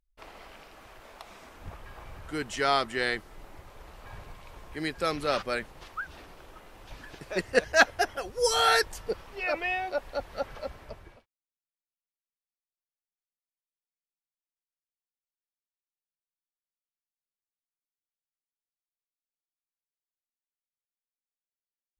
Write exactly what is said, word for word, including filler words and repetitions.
Good job, Jay. Give me a thumbs up, buddy. What? Yeah, man.